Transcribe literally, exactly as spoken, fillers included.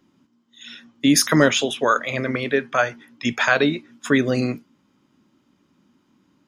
These commercials were animated by DePatie Freleng.